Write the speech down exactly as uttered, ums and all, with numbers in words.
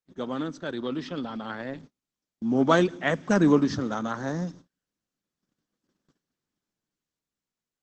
governance का revolution लाना है, मोबाइल ऐप का रिवॉल्यूशन लाना है,